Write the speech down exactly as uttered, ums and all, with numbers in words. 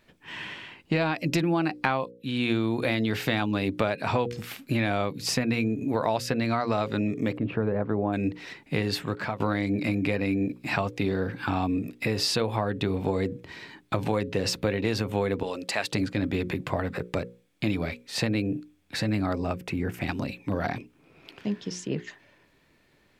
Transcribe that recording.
Yeah, I didn't want to out you and your family, but I hope, you know, sending, we're all sending our love and making sure that everyone is recovering and getting healthier. Um, it is so hard to avoid avoid this, but it is avoidable, and testing is going to be a big part of it. But anyway, sending sending our love to your family, Mariah. Thank you, Steve.